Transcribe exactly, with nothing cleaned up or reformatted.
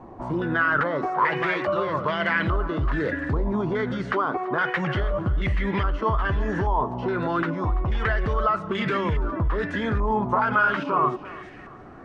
He not rest, I get ears, but I know they hear. When you hear this one, now Kuje, if you mature and move on, shame on you. Irregular speedo, eighteen room prime mansion.